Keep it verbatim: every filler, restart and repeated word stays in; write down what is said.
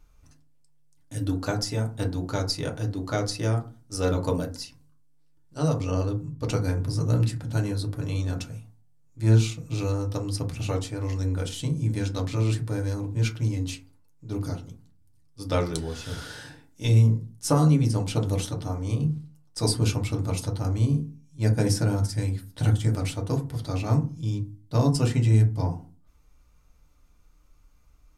Edukacja, edukacja, edukacja, zero komercji. No dobrze, ale poczekaj, bo zadałem Ci pytanie zupełnie inaczej. Wiesz, że tam zapraszacie różnych gości i wiesz dobrze, że się pojawiają również klienci drukarni. Zdarzyło się. I co oni widzą przed warsztatami, co słyszą przed warsztatami, jaka jest reakcja ich w trakcie warsztatów, powtarzam, i to, co się dzieje po.